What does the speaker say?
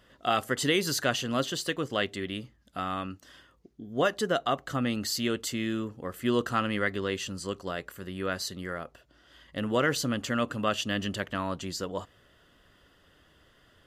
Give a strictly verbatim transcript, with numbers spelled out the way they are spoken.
Uh, for today's discussion, let's just stick with light duty. Um, what do the upcoming C O two or fuel economy regulations look like for the U S and Europe? And what are some internal combustion engine technologies that will